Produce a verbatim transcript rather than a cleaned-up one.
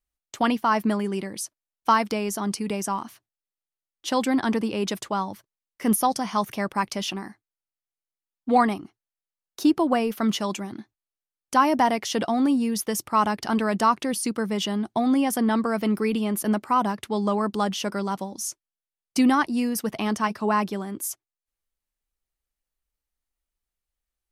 twenty-five milliliters, five days on, two days off. Children under the age of twelve, consult a healthcare practitioner. Warning: keep away from children. Diabetics should only use this product under a doctor's supervision only as a number of ingredients in the product will lower blood sugar levels. Do not use with anticoagulants.